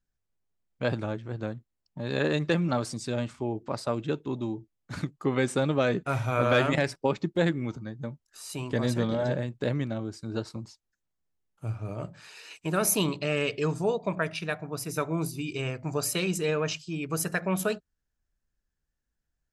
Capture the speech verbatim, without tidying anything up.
Verdade, verdade. É, é interminável, assim, se a gente for passar o dia todo conversando, vai, vai vir Aham. resposta e pergunta, né? Então, Sim, com querendo ou não, certeza. é interminável, assim, os assuntos. Aham. Então, assim, é, eu vou compartilhar com vocês alguns vi é, com vocês. é, Eu acho que você está com sua